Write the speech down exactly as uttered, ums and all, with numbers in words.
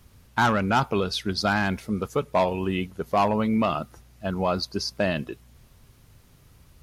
Ironopolis resigned from the Football League the following month and was disbanded.